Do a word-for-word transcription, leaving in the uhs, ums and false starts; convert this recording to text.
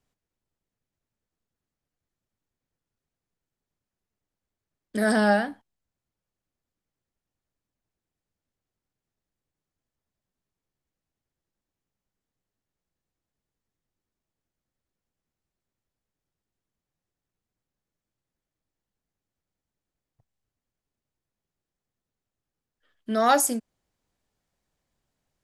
Aham. Nossa,